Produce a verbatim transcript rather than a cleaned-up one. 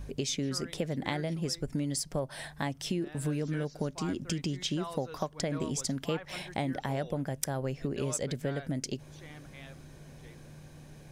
issues. Kevin Allen, he's with Municipal uh, Q Vuyomlokoti, D D G for Cocta in the Eastern Cape, and Ayabonga Cawe, who is a development